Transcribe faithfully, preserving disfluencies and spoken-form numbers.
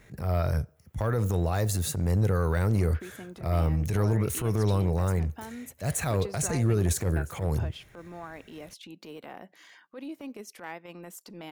uh, part of the lives of some men that are around you, um, that are a little bit further along the line. Funds, that's how that's how you really discover your calling. Push for more E S G data. What do you think is driving this demand